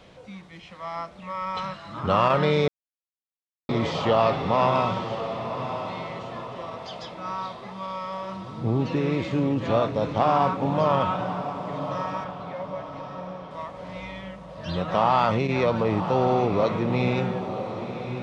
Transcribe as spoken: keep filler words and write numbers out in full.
विश्वात्मा नानी ईश्यात्मा भूतेषु च तथा पुमा यथा हि अमहितो अग्नि